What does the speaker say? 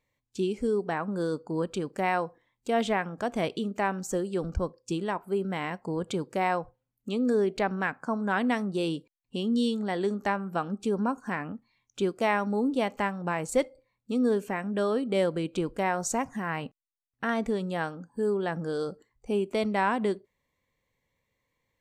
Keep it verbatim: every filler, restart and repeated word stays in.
Chỉ hưu bảo ngự của Triệu Cao cho rằng có thể yên tâm sử dụng thuật chỉ lọc vi mã của Triệu Cao. Những người trầm mặc không nói năng gì, hiển nhiên là lương tâm vẫn chưa mất hẳn. Triệu Cao muốn gia tăng bài xích, những người phản đối đều bị Triệu Cao sát hại. Ai thừa nhận hưu là ngựa thì tên đó được